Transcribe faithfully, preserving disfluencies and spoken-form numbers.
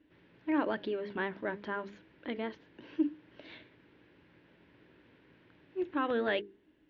I got lucky with my reptiles, I guess. It's probably like